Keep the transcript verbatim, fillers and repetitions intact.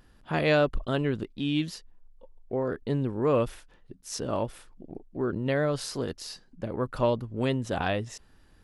High up under the eaves or in the roof itself were narrow slits that were called wind's eyes.